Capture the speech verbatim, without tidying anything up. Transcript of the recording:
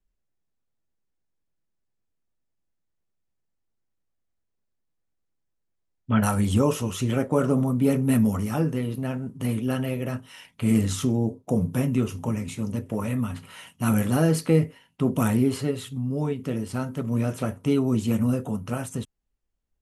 Maravilloso, sí recuerdo muy bien Memorial de Isla, de Isla Negra, que es su compendio, su colección de poemas. La verdad es que tu país es muy interesante, muy atractivo y lleno de contrastes.